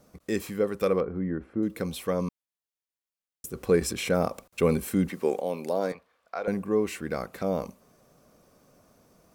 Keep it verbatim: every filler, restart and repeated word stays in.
If you've ever thought about who your food comes from, it's the place to shop. Join the food people online at ungrocery dot com.